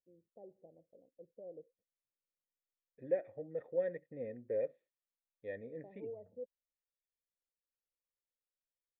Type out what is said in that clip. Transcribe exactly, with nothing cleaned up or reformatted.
الثالثة مثلا الثالث. لا هم اخوان اثنين بس، يعني انسي. فهو كده